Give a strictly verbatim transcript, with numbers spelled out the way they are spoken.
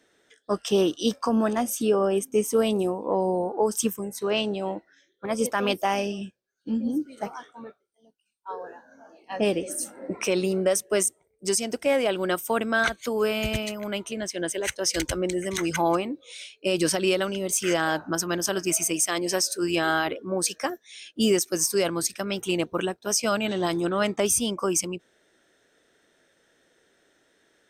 Ok, ¿y cómo nació este sueño? O, o si fue un sueño, ¿cómo nació esta meta de... Ujú, exacto. Eres. Qué lindas, pues yo siento que de alguna forma tuve una inclinación hacia la actuación también desde muy joven. Eh, yo salí de la universidad más o menos a los dieciséis años a estudiar música y después de estudiar música me incliné por la actuación y en el año noventa y cinco hice mi